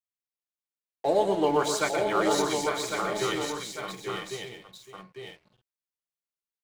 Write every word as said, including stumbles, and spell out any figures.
All the lower secondary schools